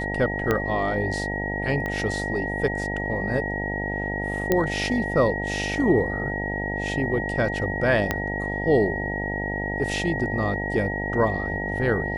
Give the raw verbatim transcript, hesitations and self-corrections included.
kept her eyes anxiously fixed on it, for she felt sure she would catch a bad cold if she did not get dry very